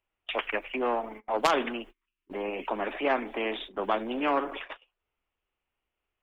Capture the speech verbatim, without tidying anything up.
Asociación Ovalmi de comerciantes do Val Miñor,